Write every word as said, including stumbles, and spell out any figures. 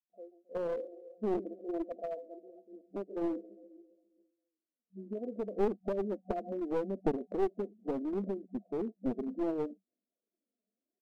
este, sí, presidente, para el yo creo que este año está muy bueno, pero creo que dos mil veintiséis definitivamente